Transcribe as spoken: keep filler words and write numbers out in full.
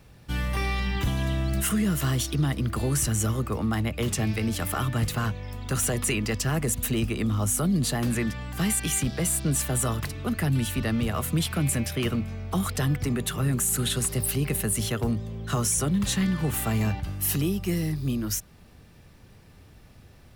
Früher war ich immer in großer Sorge um meine Eltern, wenn ich auf Arbeit war. Doch seit sie in der Tagespflege im Haus Sonnenschein sind, weiß ich sie bestens versorgt und kann mich wieder mehr auf mich konzentrieren. Auch dank dem Betreuungszuschuss der Pflegeversicherung. Haus Sonnenschein Hofweier. Pflege-